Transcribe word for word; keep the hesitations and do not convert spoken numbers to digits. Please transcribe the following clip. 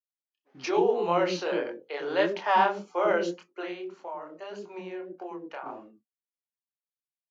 Joe Mercer, a left half first, played for Ellesmere Port Town.